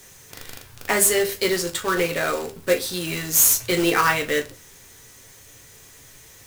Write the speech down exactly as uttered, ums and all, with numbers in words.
as if it is a tornado, but he is in the eye of it.